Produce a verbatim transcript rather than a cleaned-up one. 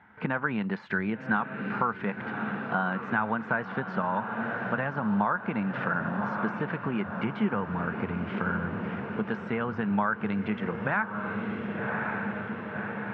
In every industry, it's not perfect. Uh, it's not one size fits all. But as a marketing firm, specifically a digital marketing firm with a sales and marketing digital background,